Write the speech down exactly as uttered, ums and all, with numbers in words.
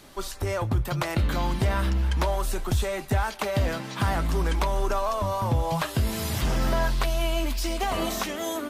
しておくために今夜もう少しだけ早く眠ろう毎日が一瞬